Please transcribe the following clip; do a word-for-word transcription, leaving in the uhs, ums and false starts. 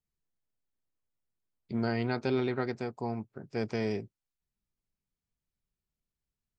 Imagínate la libra que te compre, te, te,